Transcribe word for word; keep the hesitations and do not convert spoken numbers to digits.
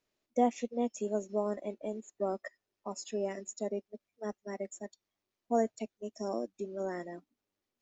De Finetti was born in Innsbruck, Austria and studied mathematics at Politecnico di Milano.